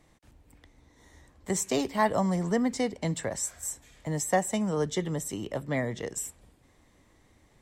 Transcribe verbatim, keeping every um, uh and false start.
The state had only limited interests in assessing the legitimacy of marriages.